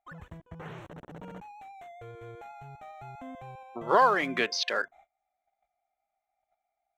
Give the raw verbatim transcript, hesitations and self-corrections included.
Roaring good start.